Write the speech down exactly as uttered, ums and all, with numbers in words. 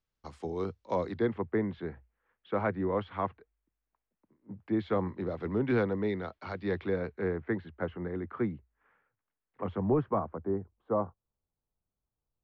har fået. Og i den forbindelse, så har de jo også haft det, som i hvert fald myndighederne mener, har de erklæret øh, fængselspersonale krig. Og som modsvar for det, så